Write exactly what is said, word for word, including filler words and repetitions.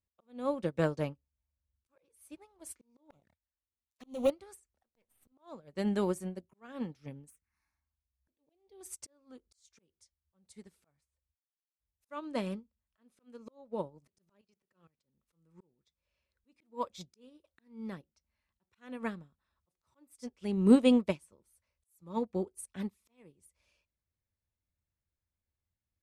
of an older building, for its ceiling was lower, and the windows a bit smaller than those in the grand rooms. But the windows still looked straight onto the firth. From then, and from the low wall that divided the garden from the road, we could watch day and night a panorama of constantly moving vessels, small boats and ferries,